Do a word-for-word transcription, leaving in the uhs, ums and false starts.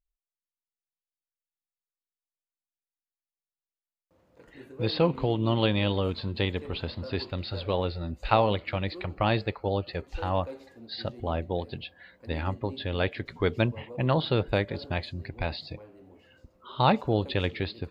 The so-called nonlinear loads in data processing systems as well as in power electronics comprise the quality of power supply voltage, the input to electric equipment, and also affect its maximum capacity. High quality electricity